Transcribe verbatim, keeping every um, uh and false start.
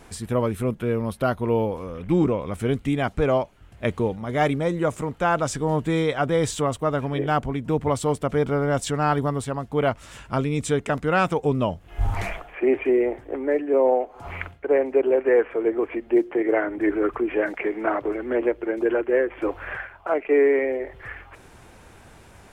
si trova di fronte a un ostacolo eh, duro, la Fiorentina, però ecco, magari meglio affrontarla secondo te adesso una squadra come il Napoli dopo la sosta per le nazionali, quando siamo ancora all'inizio del campionato, o no? Sì, sì, è meglio prenderle adesso, le cosiddette grandi, per cui c'è anche il Napoli, è meglio prenderle adesso, anche